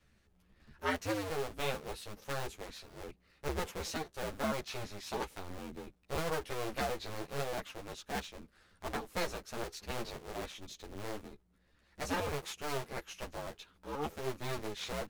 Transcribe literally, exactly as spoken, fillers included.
I attended an event with some friends recently in which we sat through a very cheesy sci-fi movie in order to engage in an intellectual discussion about physics and its tangent relations to the movie. As I'm an extreme extrovert, I often view these shared